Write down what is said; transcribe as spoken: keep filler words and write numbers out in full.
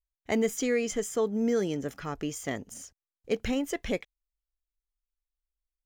and the series has sold millions of copies since. It paints a picture